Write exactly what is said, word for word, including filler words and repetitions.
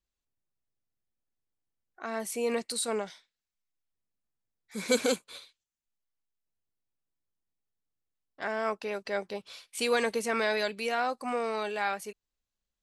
Ah, sí, no es tu zona. Ah, okey, okey, okey. Sí, bueno, que se me había olvidado como la basi